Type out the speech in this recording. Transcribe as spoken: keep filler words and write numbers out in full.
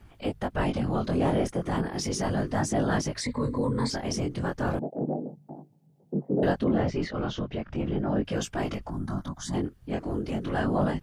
että päihdehuolto järjestetään sisällöltään sellaiseksi kuin kunnassa esiintyvä tarve. Yksilöllä tulee siis olla subjektiivinen oikeus päihdekuntoutukseen ja kuntien tulee huolehtia